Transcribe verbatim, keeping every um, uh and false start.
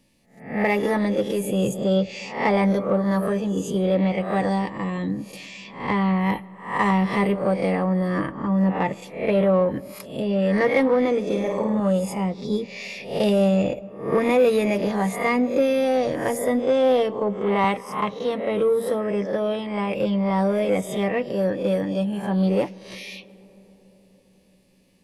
prácticamente que se esté jalando por una fuerza invisible. Me recuerda a, a, a Harry Potter a una, a una parte, pero eh, no tengo una leyenda como esa aquí. Eh, una leyenda que es bastante, bastante popular aquí en Perú, sobre todo en, la, en el lado de la sierra, que de donde es mi familia.